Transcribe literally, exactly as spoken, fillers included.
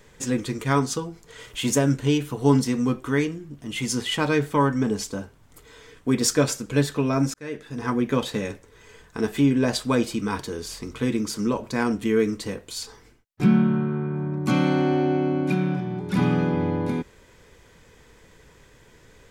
Islington Council, she's M P for Hornsey and Wood Green, and she's a shadow foreign minister. We discuss the political landscape and how we got here, and a few less weighty matters, including some lockdown viewing tips.